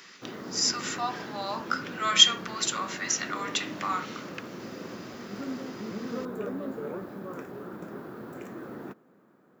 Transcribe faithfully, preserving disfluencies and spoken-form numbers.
Suffolk Walk, Rochor Post Office, and Orchard Park.